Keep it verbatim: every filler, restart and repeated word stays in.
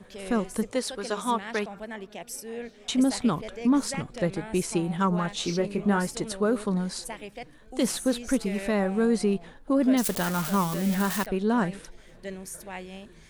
felt that this was a heartbreak. She must not, must not let it be seen how much she recognized its woefulness. This was pretty fair Rosie, who had never done a harm in her happy life.